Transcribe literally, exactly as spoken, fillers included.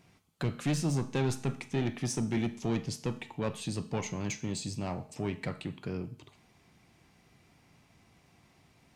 Какви са за тебе стъпките или какви са били твоите стъпки, когато си започвал нещо и не си знал какво и как и откъде да подходи?